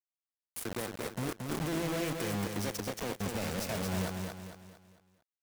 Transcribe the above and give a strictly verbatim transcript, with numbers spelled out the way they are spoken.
forget the, the, the, the main thing is that's the important thing, is having